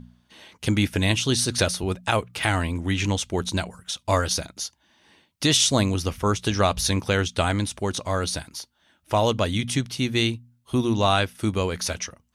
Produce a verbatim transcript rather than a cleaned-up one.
can be financially successful without carrying regional sports networks, R S Ns. Dish Sling was the first to drop Sinclair's Diamond Sports R S Ns, followed by YouTube T V, Hulu Live, Fubo, et cetera.